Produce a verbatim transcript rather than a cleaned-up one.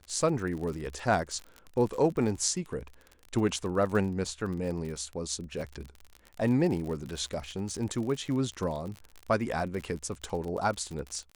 Sundry were the attacks, both open and secret, to which the Reverend Mister Manlius was subjected, and many were the discussions into which he was drawn by the advocates of total abstinence.